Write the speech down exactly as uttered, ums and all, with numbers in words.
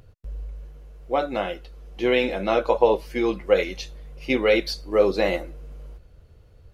One night, during an alcohol-fueled rage, he rapes Roseanne.